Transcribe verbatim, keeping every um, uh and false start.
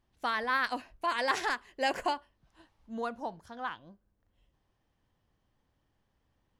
ฟาล่าโอ้ฟาล่าแล้วก็ม้วนผมข้างหลัง